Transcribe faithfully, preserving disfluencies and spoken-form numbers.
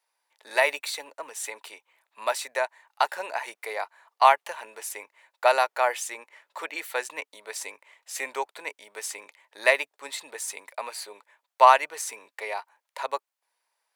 ꯂꯥꯏꯔꯤꯛꯁꯪ ꯑꯃ ꯁꯦꯝꯈꯤ꯫ ꯃꯁꯤꯗ ꯑꯈꯪ ꯑꯍꯩ ꯀꯌꯥ, ꯑꯥꯔꯊ ꯍꯟꯕꯁꯤꯡ, ꯀꯂꯥꯀꯥꯔꯁꯤꯡ, ꯈꯨꯠꯏ ꯐꯖꯅ ꯏꯕꯁꯤꯡ, ꯁꯤꯟꯗꯣꯛꯇꯨꯅ ꯏꯕꯁꯤꯡ, ꯂꯥꯏꯔꯤꯛ ꯄꯨꯟꯁꯤꯟꯕꯁꯤꯡ ꯑꯃꯁꯨꯡ ꯄꯥꯔꯤꯕꯁꯤꯡ ꯀꯌꯥ ꯊꯕꯛ